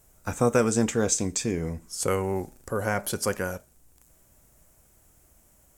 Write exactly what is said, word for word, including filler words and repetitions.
I thought that was interesting too. So perhaps it's like a